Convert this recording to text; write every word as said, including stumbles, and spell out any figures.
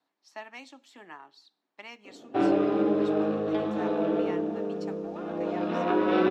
Serveis opcionals: prèvia sol·licitud es pot utilitzar l'enviant de mitja cua que hi ha al